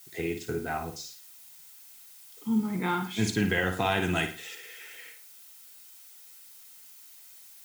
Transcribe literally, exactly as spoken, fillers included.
paid for the ballots. Oh my gosh. And it's been verified, and like